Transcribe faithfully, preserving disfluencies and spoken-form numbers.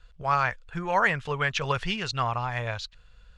Why, who are influential if he is not, I asked.